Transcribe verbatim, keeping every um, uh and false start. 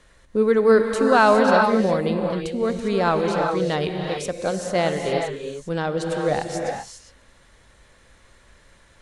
We were to work two hours every morning and two or three hours every night, except on Saturdays when I was to rest.